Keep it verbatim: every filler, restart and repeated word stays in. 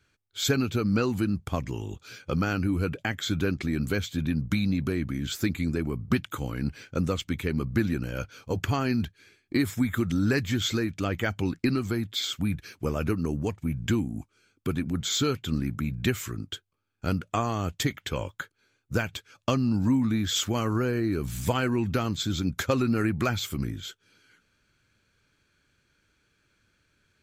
Senator Melvin Puddle, a man who had accidentally invested in Beanie Babies thinking they were Bitcoin and thus became a billionaire, opined, "If we could legislate like Apple innovates, we'd, well, I don't know what we'd do, but it would certainly be different." And ah, TikTok, that unruly soiree of viral dances and culinary blasphemies.